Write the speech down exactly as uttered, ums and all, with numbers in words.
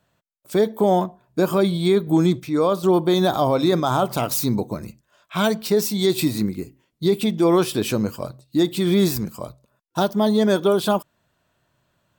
فکر کن بخوای یه گونی پیاز رو بین اهالی محل تقسیم بکنی. هر کسی یه چیزی میگه. یکی درشتشو میخواد، یکی ریز میخواد، حتما یه مقدارش هم